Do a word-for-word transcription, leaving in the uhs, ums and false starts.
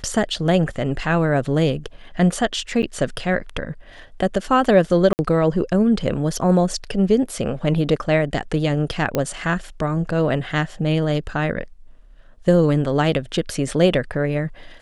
such length and power of leg, and such traits of character, that the father of the little girl who owned him was almost convincing when he declared that the young cat was half Bronco and half Malay pirate, though in the light of Gypsy's later career,